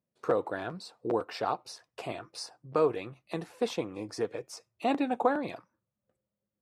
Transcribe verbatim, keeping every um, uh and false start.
programs, workshops, camps, boating and fishing exhibits, and an aquarium.